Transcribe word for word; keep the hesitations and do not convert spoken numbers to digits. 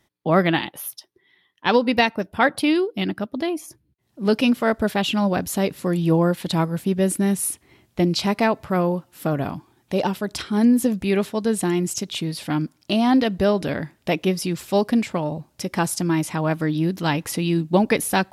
organized. I will be back with part two in a couple days. Looking for a professional website for your photography business? Then check out ProPhoto. They offer tons of beautiful designs to choose from and a builder that gives you full control to customize however you'd like, so you won't get stuck